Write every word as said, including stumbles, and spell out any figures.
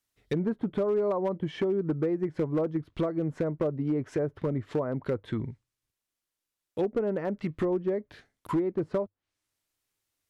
In this tutorial I want to show you the basics of Logic's plugin sampler, the E X S twenty-four M K two. Open an empty project, create a soft